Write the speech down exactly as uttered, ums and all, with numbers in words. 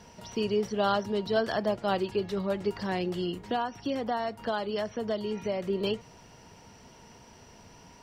Series राज में जल्द अदाकारी के जौहर दिखाएंगी। राज की हिदायतकारी असद अली जैदी ने